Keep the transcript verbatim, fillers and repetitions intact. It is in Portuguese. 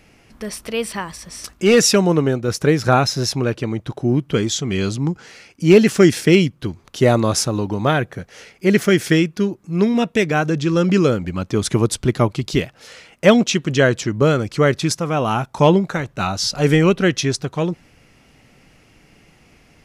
Das Três Raças. Esse é o Monumento das Três Raças, esse moleque é muito culto, é isso mesmo. E ele foi feito, que é a nossa logomarca, ele foi feito numa pegada de lambe-lambe, Matheus, que eu vou te explicar o que que é. É um tipo de arte urbana que o artista vai lá, cola um cartaz, aí vem outro artista, cola um